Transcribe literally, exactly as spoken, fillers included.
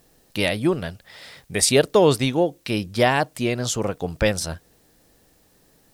que ayunan. De cierto os digo que ya tienen su recompensa.